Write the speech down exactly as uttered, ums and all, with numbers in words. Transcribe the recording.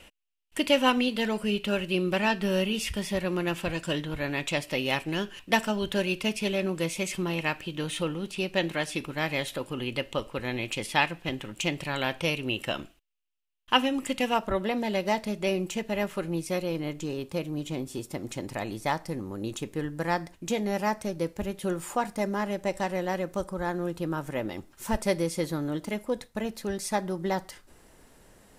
Câteva mii de locuitori din Brad riscă să rămână fără căldură în această iarnă dacă autoritățile nu găsesc mai rapid o soluție pentru asigurarea stocului de păcură necesar pentru centrala termică. Avem câteva probleme legate de începerea furnizării energiei termice în sistem centralizat în municipiul Brad, generate de prețul foarte mare pe care îl are păcura în ultima vreme. Față de sezonul trecut, prețul s-a dublat.